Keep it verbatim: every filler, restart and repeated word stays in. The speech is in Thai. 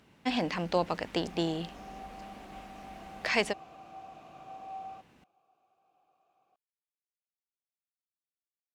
เห็นทำตัวปกติดีใครจะ